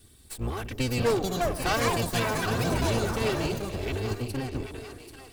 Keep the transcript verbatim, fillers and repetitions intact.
smart టీవీలో